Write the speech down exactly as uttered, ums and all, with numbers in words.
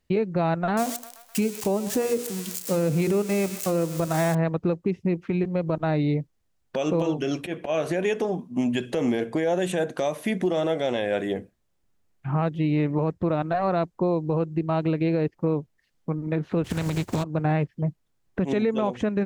ये गाना कि कौन से हीरो ने अ, बनाया है, मतलब किस फिल्म में बना है ये? पल पल तो दिल के पास, यार ये तो जितना मेरे को याद है शायद काफी पुराना गाना है यार ये। हाँ जी, ये बहुत पुराना है और आपको बहुत दिमाग लगेगा इसको सुनने सोचने में कि कौन बनाया है इसमें। तो हम्म, चलिए मैं चलो। ऑप्शन दे